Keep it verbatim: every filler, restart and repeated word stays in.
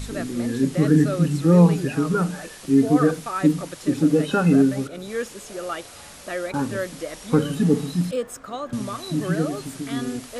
should have mentioned that. So it's really um, like four or five competitions that he's running, and yours is your like director debut. It's called Mongrels, and